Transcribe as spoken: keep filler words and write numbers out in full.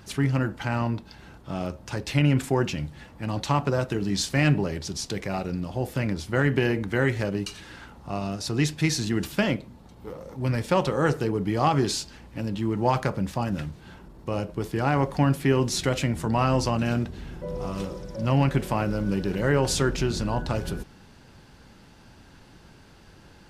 three hundred pound uh, titanium forging. And on top of that, there are these fan blades that stick out, and the whole thing is very big, very heavy. Uh, so these pieces, you would think, uh, when they fell to earth, they would be obvious and that you would walk up and find them. But with the Iowa cornfields stretching for miles on end, uh, no one could find them. They did aerial searches and all types of